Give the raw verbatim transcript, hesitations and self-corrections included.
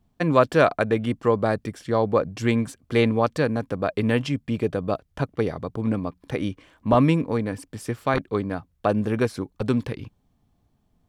Plain water ꯑꯗꯒꯤ probiotics ꯌꯥꯎꯕ drinks, plain water ꯅꯠꯇꯕ ꯑꯦꯅꯔꯖꯤ ꯄꯤꯒꯗꯕ ꯊꯛꯄ ꯌꯥꯕ ꯄꯨꯝꯅꯃꯛ ꯊꯛꯏ꯫ ꯃꯃꯤꯡ ꯑꯣꯏꯅ ꯁ꯭ꯄꯦꯁꯤꯐꯥꯏꯗ ꯑꯣꯏꯅ ꯄꯟꯗ꯭ꯔꯒꯁꯨ ꯑꯗꯨꯝ ꯊꯛꯏ꯫